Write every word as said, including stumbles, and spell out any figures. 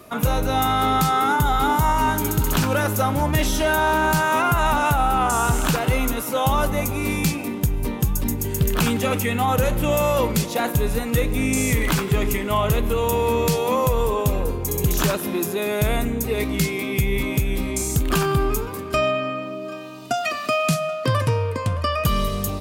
هم زدن دور از تموم شهر در این سادگی، اینجا کنار تو میچسب زندگی، اینجا کنار تو میچسب زندگی.